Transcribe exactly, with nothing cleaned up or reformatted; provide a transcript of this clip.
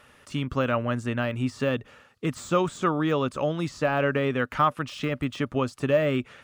team played on Wednesday night, and he said, it's so surreal. It's only Saturday. Their conference championship was today.